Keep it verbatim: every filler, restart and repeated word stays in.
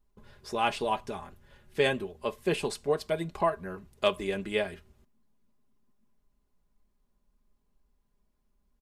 slash locked on. FanDuel, official sports betting partner of the N B A.